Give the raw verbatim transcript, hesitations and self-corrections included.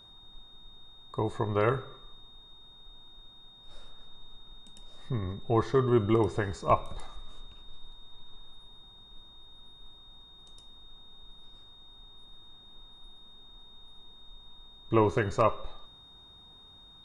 go from there. Hmm, or should we blow things up? Blow things up.